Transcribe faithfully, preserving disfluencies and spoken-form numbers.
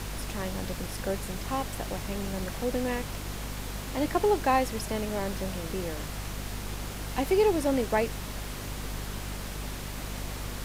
was trying on different skirts and tops that were hanging on the clothing rack, and a couple of guys were standing around drinking beer. I figured it was only right